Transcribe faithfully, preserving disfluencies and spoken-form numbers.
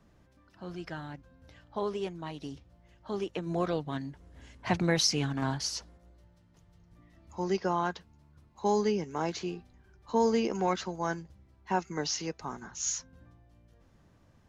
Holy God, holy and mighty, holy immortal one, have mercy on us. Holy God, holy and mighty, holy immortal one, have mercy upon us.